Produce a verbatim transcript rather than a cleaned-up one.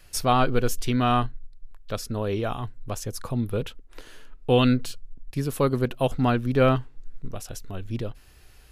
zwar über das Thema das neue Jahr, was jetzt kommen wird. Und diese Folge wird auch mal wieder, was heißt mal wieder?